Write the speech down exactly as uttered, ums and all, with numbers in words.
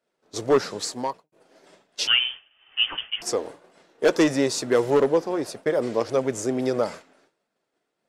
с большим смаком, чем в целом. Эта идея себя выработала, и теперь она должна быть заменена.